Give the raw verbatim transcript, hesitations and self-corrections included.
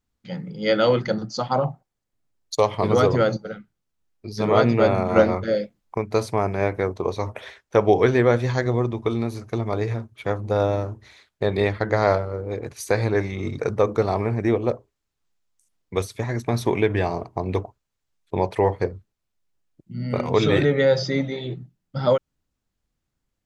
يعني هي الأول كانت صحراء، صح. انا دلوقتي زمان بقت براند. دلوقتي زمان بقت آه، براندات. كنت اسمع ان هي كانت بتبقى صح. طب وقول لي بقى، في حاجه برضو كل الناس بتتكلم عليها، مش عارف ده يعني ايه حاجه تستاهل ال- الضجه اللي عاملينها دي ولا لا، بس في حاجه اسمها سوق ليبيا ع- عندكم في مطروح يعني. مم، فقول سوق لي. ليبيا يا سيدي.